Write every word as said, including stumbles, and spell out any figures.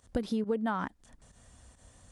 But he would not.